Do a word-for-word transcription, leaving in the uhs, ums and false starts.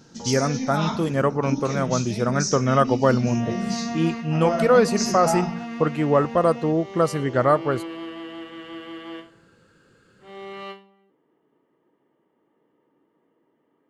dieran tanto dinero por un torneo cuando hicieron el torneo de la Copa del Mundo. Y no quiero decir fácil, porque igual para tú clasificar a, pues,